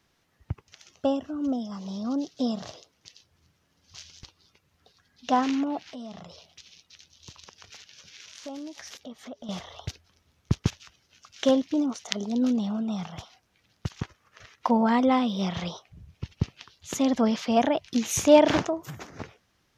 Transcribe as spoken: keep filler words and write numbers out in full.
Perro Meganeón R, Gamo R, Fénix F R, Kelpin Australiano Neón R, Koala R, Cerdo F R y Cerdo